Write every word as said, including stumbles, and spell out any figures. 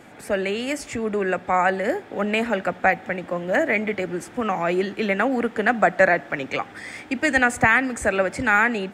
So lace சூடு உள்ள பால் ஒன்றே கால் கப் ஆட் பண்ணிக்கோங்க. ரெண்டு டேபிள் ஸ்பூன் ஆயில் இல்லைனா உருக்குன்னா பட்டர் ஆட் பண்ணிக்கலாம். இப்போ இதை நான் ஸ்டாண்ட் மிக்சரில் வச்சு நான் நீட்